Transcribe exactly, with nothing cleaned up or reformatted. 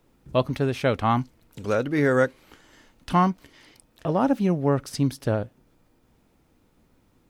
Welcome to the show, Tom. Glad to be here, Rick. Tom, a lot of your work seems to